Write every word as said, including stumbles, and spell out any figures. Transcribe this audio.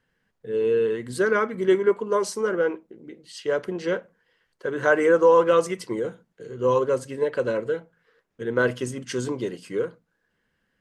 Ee, güzel abi, güle güle kullansınlar. Ben bir şey yapınca tabii her yere doğalgaz gitmiyor. Ee, doğalgaz gidene kadar da böyle merkezi bir çözüm gerekiyor.